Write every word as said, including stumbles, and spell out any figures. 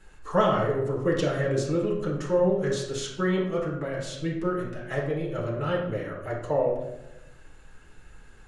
Cry over which I had as little control as the scream uttered by a sleeper in the agony of a nightmare I called